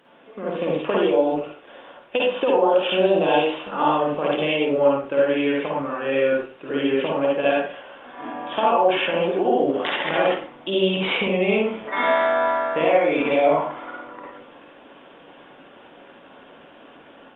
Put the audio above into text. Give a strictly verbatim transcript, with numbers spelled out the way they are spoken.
Everything's pretty old. It still works really nice. Um, it's like an eighty-one thirty or something, or eighty-three or something like that. So I'll show you. Ooh, nice E tuning. There you go.